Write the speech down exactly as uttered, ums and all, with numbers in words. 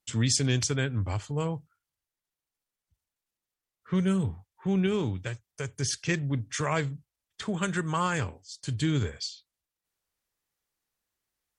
recent incident in Buffalo? Who knew? Who knew that, that this kid would drive two hundred miles to do this?